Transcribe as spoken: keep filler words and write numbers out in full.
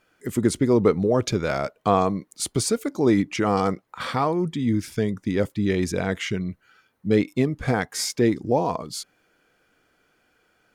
If we could speak a little bit more to that, um, specifically, John, how do you think the F D A's action may impact state laws?